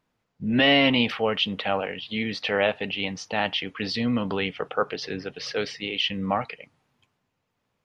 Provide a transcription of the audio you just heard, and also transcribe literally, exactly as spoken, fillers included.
Many fortune-tellers used her effigy and statue presumably for purposes of association marketing.